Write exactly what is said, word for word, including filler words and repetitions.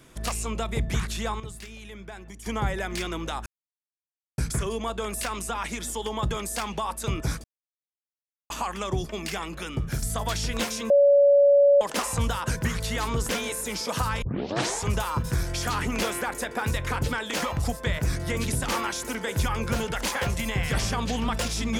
tasında ve bil ki yalnız değilim ben, bütün ailem yanımda. Sağıma dönsem zahir, soluma dönsem batın. Harla ruhum yangın, savaşın için ortasında. Bil ki yalnız değilsin şu hain karşısında. Şahin gözler tepende, katmerli gök kubbe. Yengisi anaçtır ve yangını da kendine. Yaşam bulmak için